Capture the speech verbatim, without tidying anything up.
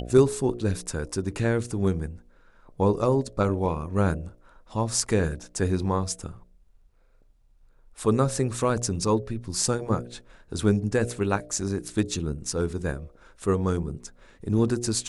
Villefort left her to the care of the women, while old Barrois ran, half scared, to his master. For nothing frightens old people so much as when death relaxes its vigilance over them for a moment, in order to